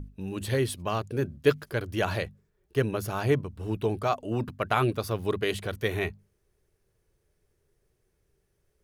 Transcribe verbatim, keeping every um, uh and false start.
मुझे इस बात ने दिक् कर दिया है कि मज़ाहिब भूतों का ऊट पटांग तसव्वुर पेश करते हैं।